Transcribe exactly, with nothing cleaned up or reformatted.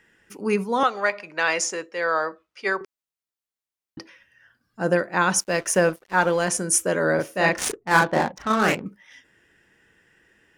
We've long recognized that there are peer other aspects of adolescence that are effects at that time.